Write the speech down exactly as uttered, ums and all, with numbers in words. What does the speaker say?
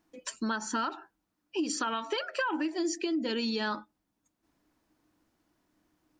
Yeṭṭef Maṣer, yesserɣ tamkerḍit n Skandarya.